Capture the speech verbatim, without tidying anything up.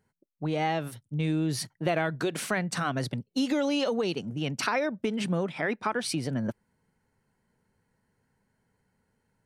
we have news that our good friend Tom has been eagerly awaiting the entire binge mode Harry Potter season and the